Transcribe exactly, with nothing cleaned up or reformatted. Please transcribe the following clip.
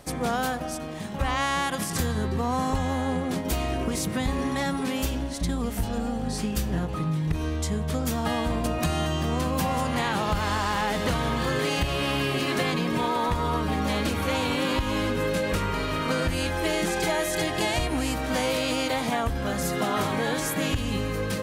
Rust rattles to the bone, whispering memories to a floozy up in Tupelo. Oh, now I don't believe anymore in anything. Belief is just a game we play to help us fall asleep.